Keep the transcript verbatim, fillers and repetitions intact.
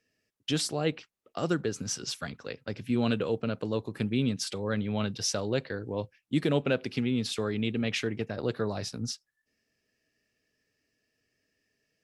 just like other businesses, frankly. Like if you wanted to open up a local convenience store and you wanted to sell liquor, well, you can open up the convenience store. You need to make sure to get that liquor license.